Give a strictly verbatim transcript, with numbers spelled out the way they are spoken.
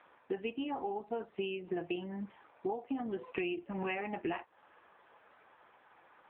The video also sees Levine walking on the streets and wearing a black